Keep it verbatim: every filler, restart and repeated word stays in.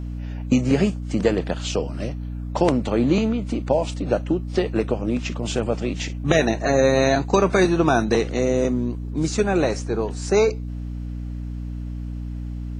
i diritti delle persone contro i limiti posti da tutte le cornici conservatrici. Bene, eh, ancora un paio di domande. Eh, missione all'estero, se